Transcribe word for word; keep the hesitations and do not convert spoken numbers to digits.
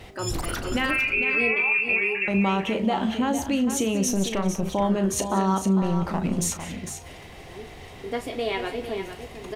Now, now, a market that has been seeing some strong performance are meme coins.